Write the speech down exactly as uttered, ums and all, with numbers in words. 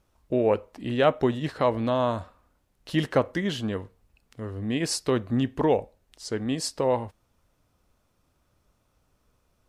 От, і я поїхав на кілька тижнів в місто Дніпро. Це місто